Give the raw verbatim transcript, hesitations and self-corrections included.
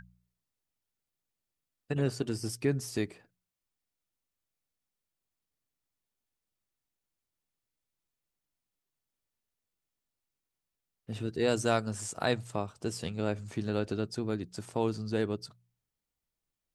Findest du, das ist günstig? Ich würde eher sagen, es ist einfach. Deswegen greifen viele Leute dazu, weil die zu faul sind, selber zu.